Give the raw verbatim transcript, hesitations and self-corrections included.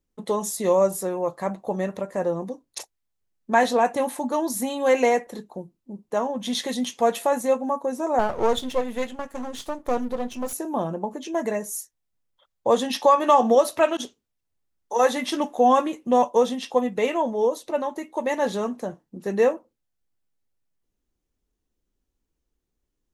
eu tô ansiosa, eu acabo comendo pra caramba. Mas lá tem um fogãozinho elétrico. Então, diz que a gente pode fazer alguma coisa lá. Ou a gente vai viver de macarrão instantâneo durante uma semana. É bom que a gente emagrece. Ou a gente come no almoço para não. Ou a gente não come, no- ou a gente come bem no almoço para não ter que comer na janta. Entendeu?